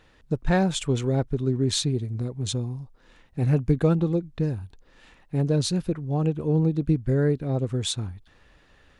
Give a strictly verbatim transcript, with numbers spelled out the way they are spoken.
The past was rapidly receding, that was all, and had begun to look dead, and as if it wanted only to be buried out of her sight.